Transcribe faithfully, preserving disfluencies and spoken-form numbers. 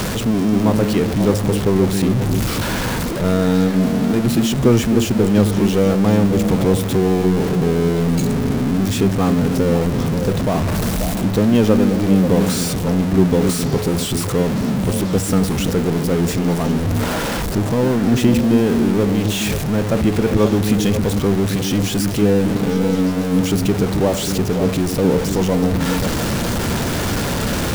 też ma taki epizod w postprodukcji. No i dosyć szybko żeśmy doszli do wniosku, że mają być po prostu wyświetlane te, te tła. I to nie żaden green box ani blue box, bo to jest wszystko po prostu bez sensu przy tego rodzaju filmowaniu. Tylko musieliśmy robić na etapie preprodukcji, część postprodukcji, czyli wszystkie, yy, wszystkie te tła, wszystkie te bloki zostały odtworzone.